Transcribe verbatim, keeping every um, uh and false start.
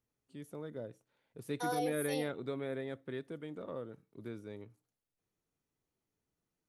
que são legais. Eu sei que o do Ai, sim. Homem-Aranha, o do Homem-Aranha preto é bem da hora, o desenho.